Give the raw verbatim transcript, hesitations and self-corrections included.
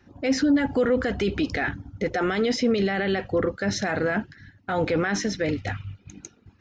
Es una curruca típica, de tamaño similar a la curruca sarda, aunque más esbelta.